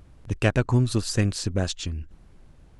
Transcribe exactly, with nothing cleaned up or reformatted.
The Catacombs of Saint Sebastian.